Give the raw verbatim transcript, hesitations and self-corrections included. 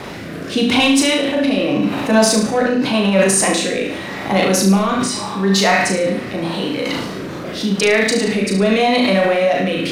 He painted a painting, the most important painting of the century, and it was mocked, rejected, and hated. He dared to depict women in a way that made